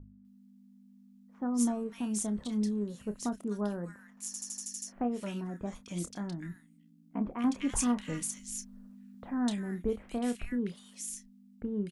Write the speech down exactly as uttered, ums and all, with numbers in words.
So may some gentle muse with lucky words favor my destined urn, and as he passes, turn and bid fair peace be